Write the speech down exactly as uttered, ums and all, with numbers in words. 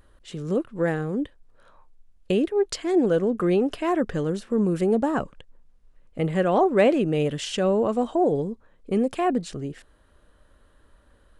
She looked round. Eight or ten little green caterpillars were moving about, and had already made a show of a hole in the cabbage leaf.